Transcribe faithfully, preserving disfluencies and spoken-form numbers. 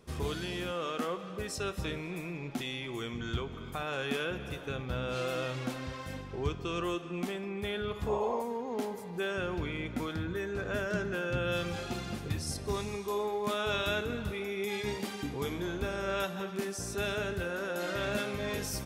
ادخل يا رب سفينتي واملك حياتي تمام، واطرد مني الخوف داوي كل الآلام. اسكن جوا قلبي واملاه بالسلام.